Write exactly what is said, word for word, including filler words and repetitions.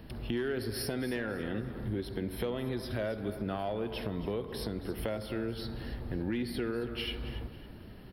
Here is a seminarian who has been filling his head with knowledge from books and professors and research